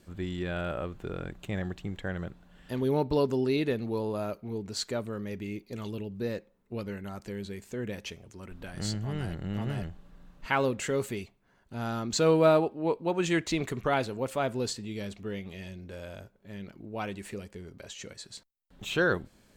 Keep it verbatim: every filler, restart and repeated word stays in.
the uh, of the Can-Amber Team Tournament. And we won't blow the lead, and we'll uh, we'll discover maybe in a little bit whether or not there is a third etching of Loaded Dice mm-hmm, on that mm-hmm. on that hallowed trophy. Um, so, uh, w- what was your team comprised of? What five lists did you guys bring, and uh, and why did you feel like they were the best choices? Sure.